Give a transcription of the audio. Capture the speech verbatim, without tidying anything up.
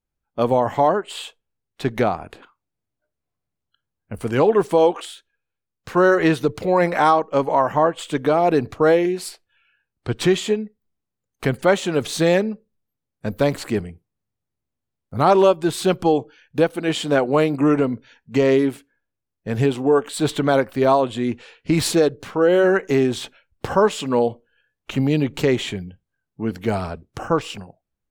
of our hearts to God. And for the older folks, prayer is the pouring out of our hearts to God in praise, petition, confession of sin, and thanksgiving. And I love this simple definition that Wayne Grudem gave in his work, Systematic Theology. He said, prayer is personal communication with God. Personal